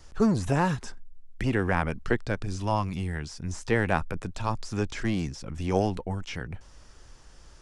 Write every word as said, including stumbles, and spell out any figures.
"Who's that?" Peter Rabbit pricked up his long ears and stared up at the tops of the trees of the old orchard.